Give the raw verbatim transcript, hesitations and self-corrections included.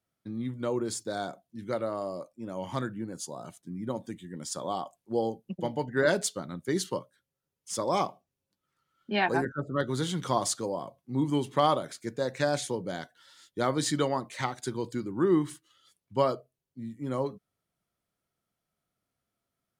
and you've noticed that you've got a, you know, a hundred units left and you don't think you're going to sell out. Well, bump up your ad spend on Facebook, sell out. Yeah. Let your customer acquisition costs go up, move those products, get that cash flow back. You obviously don't want C A C to go through the roof, but you, you know,